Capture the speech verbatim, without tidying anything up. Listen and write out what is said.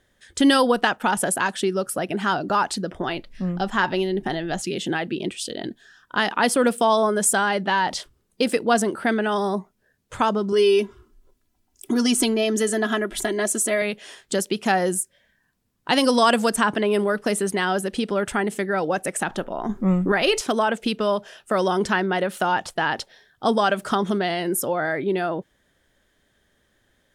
to know what that process actually looks like and how it got to the point mm. of having an independent investigation, I'd be interested in. I, I sort of fall on the side that if it wasn't criminal, probably releasing names isn't one hundred percent necessary, just because I think a lot of what's happening in workplaces now is that people are trying to figure out what's acceptable, mm. right? A lot of people for a long time might have thought that a lot of compliments or, you know,